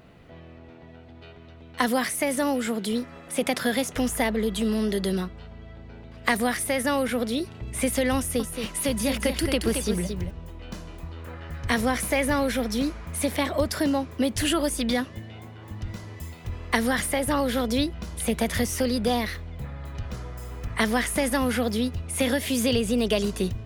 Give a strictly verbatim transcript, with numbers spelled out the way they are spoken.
Avoir seize ans aujourd'hui, c'est être responsable du monde de demain. Avoir seize ans aujourd'hui, c'est se lancer, se dire que tout est possible. Avoir seize ans aujourd'hui, c'est faire autrement, mais toujours aussi bien. Avoir seize ans aujourd'hui, c'est être solidaire. Avoir seize ans aujourd'hui, c'est refuser les inégalités.